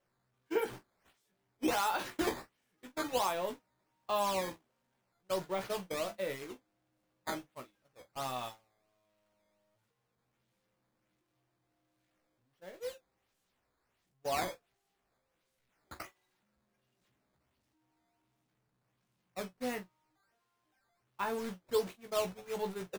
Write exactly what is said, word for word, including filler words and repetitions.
Yeah, it's been wild. Um, no breath of the A. I'm funny. Okay. Uh. What? Again, I was joking about being able to